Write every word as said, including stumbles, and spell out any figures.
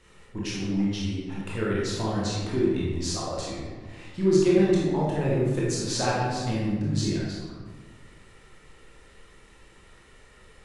which Luigi had carried as far as he could in his solitude. He was given to alternating fits of sadness and enthusiasm.